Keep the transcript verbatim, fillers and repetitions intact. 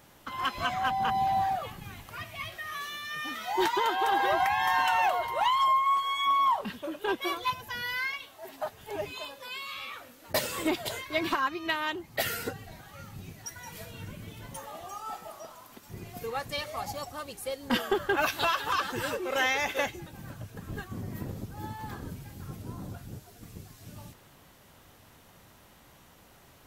ยังถามอีกนานหรือว่าเจ๊ขอเชือกเพิ่มอีกเส้นนึงแรง